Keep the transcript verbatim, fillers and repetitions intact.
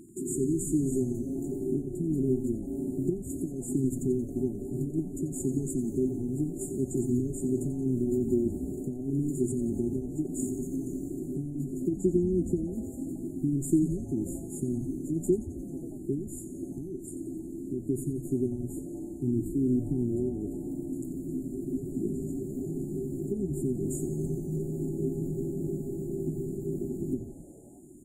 So this is a alternative bus stations to what public transportation in big objects, which is most of the time there will be colonies is on the big objects. Um, but you can only try and see what happens. So that's it. Yes, right. Hope this helps you guys in your three D kind of world. Go and see this.